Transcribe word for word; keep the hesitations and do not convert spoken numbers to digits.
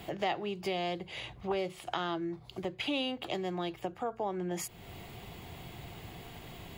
that we did with um, the pink and then like the purple and then the